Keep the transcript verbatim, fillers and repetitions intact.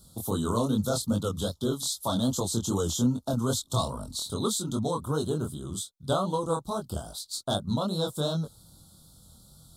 for your own investment objectives, financial situation, and risk tolerance. To listen to more great interviews, download our podcasts at Money F M.